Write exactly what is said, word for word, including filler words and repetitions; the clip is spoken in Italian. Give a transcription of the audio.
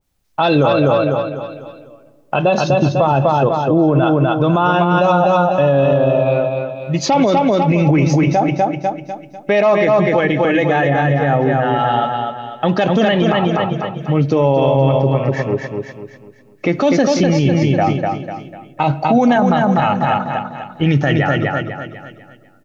Allora, allora, adesso ti faccio una, una domanda, eh, diciamo, diciamo linguistica, però che tu puoi ricollegare anche a, una, a un cartone animato molto, molto conosciuto. Che cosa significa Hakuna Matata in italiano?